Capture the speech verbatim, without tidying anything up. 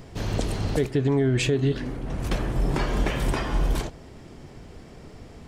Beklediğim gibi bir şey değil.